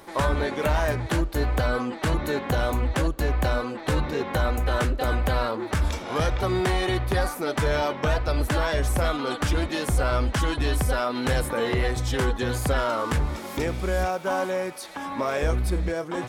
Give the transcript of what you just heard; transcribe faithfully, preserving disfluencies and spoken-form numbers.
Он играет тут и там, тут и там, тут и там, тут и там, там, там, там. В этом мире тесно, ты об этом знаешь сам. Но чудесам, чудесам, место есть чудесам. Не преодолеть мое к тебе влечение.